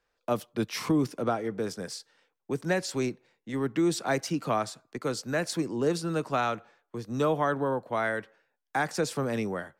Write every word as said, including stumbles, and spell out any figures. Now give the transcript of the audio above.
of the truth about your business. With NetSuite, you reduce I T costs because NetSuite lives in the cloud with no hardware required, access from anywhere.